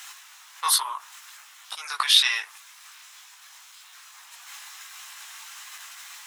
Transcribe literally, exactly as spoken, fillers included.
そうそう、金属して